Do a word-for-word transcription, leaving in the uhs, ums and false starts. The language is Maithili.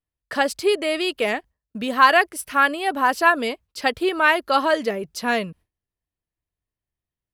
षष्ठी देवीकेँ बिहारक स्थानीय भाषामे छठि माय कहल जाइत छनि।